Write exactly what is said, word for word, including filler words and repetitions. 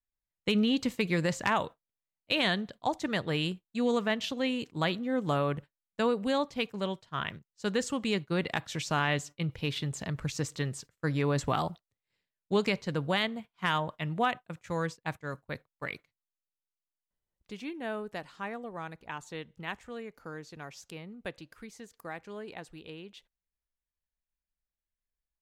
They need to figure this out. And ultimately, you will eventually lighten your load, though it will take a little time. So this will be a good exercise in patience and persistence for you as well. We'll get to the when, how, and what of chores after a quick break. Did you know that hyaluronic acid naturally occurs in our skin but decreases gradually as we age?